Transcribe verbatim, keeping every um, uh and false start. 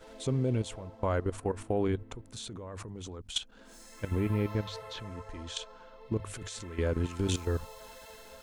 Some minutes went by before Folliot took the cigar from his lips and, leaning against the chimney-piece, looked fixedly at his visitor.